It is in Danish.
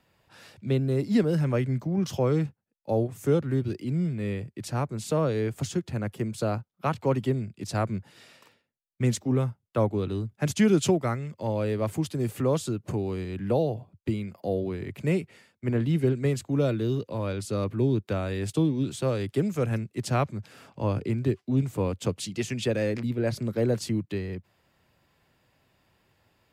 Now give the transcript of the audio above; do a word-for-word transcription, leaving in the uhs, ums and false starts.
Men øh, i og med, at han var i den gule trøje og førte løbet inden øh, etappen, så øh, forsøgte han at kæmpe sig ret godt igennem etappen med en skulder, der var gået af led. Han styrtede to gange og øh, var fuldstændig flosset på øh, lår, ben og øh, knæ, men alligevel med en skulder af led og altså blodet, der øh, stod ud, så øh, gennemførte han etappen og endte uden for top ti. Det synes jeg da alligevel er sådan relativt... Øh,